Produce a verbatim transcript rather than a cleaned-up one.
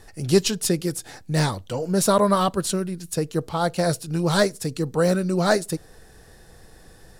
and get your tickets now. Don't miss out on the opportunity to take your podcast to new heights, take your brand to new heights. Take